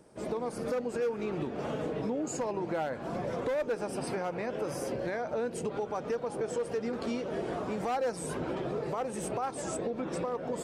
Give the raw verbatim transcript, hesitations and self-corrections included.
Então nós estamos reunindo num só lugar todas essas ferramentas, né? Antes do Poupa Tempo as pessoas teriam que ir em várias, vários espaços públicos para